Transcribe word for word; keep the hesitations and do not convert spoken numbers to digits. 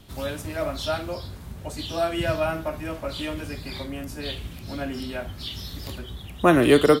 poder seguir avanzando, o si todavía van partido a partido antes de que comience una liguilla hipotética. Bueno, yo creo